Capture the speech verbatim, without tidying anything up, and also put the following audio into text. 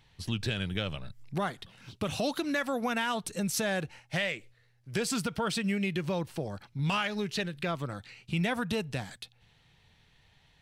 It's lieutenant governor. Right. But Holcomb never went out and said, hey, this is the person you need to vote for, my lieutenant governor. He never did that.